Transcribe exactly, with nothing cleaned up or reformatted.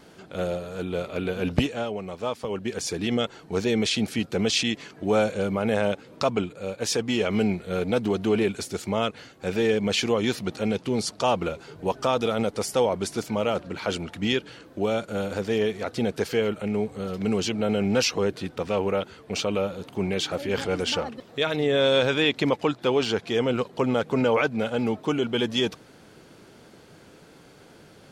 البيئة والنظافة والبيئة السليمة، وهذا ماشيين فيه التمشي. ومعناها قبل أسابيع من ندوة دولية للاستثمار، هذا مشروع يثبت أن تونس قابلة وقادرة أن تستوعب استثمارات بالحجم الكبير، وهذا يعطينا تفاؤل أنه من واجبنا أن ننجحوا هذه التظاهرة وإن شاء الله تكون ناجحة في آخر هذا الشهر. يعني هذا كما قلت توجه كامل، قلنا كنا وعدنا أنه كل البلديات